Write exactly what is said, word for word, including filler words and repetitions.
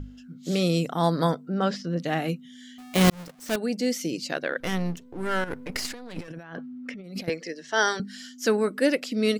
me almost most of the day. And so we do see each other, and we're extremely good about communicating through the phone. So we're good at communicating